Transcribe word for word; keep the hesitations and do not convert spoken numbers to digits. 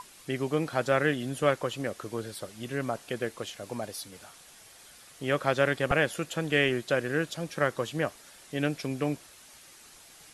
미국은 가자를 인수할 것이며 그곳에서 일을 맡게 될 것이라고 말했습니다. 이어 가자를 개발해 수천 개의 일자리를 창출할 것이며 이는 중동